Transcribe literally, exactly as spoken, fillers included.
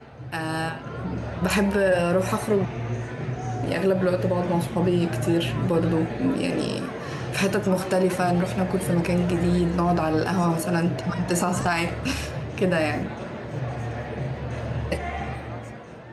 أه بحب اروح اخرج. يعني اغلب الوقت بقعد مع صحابي كتير برضو، يعني في حتت مختلفة، نروح ناكل في مكان جديد، نقعد على القهوة مثلا تمن تسع ساعات كده يعني.